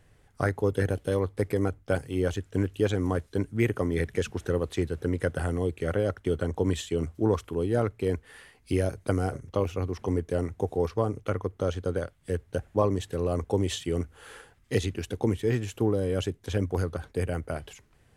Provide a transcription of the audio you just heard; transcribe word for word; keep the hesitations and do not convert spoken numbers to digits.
aikoo tehdä tai olla tekemättä. Ja sitten nyt jäsenmaiden virkamiehet keskustelevat siitä, että mikä tähän on oikea reaktio tämän komission ulostulon jälkeen. Ja tämä talousrahoituskomitean kokous vaan tarkoittaa sitä, että valmistellaan komission esitystä. Komission esitys tulee ja sitten sen pohjalta tehdään päätös.